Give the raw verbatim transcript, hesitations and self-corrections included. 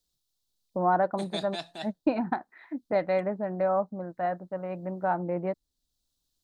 तुम्हारा कम से कम यार सैटरडे संडे ऑफ मिलता है, तो चलो एक दिन काम दे दिया।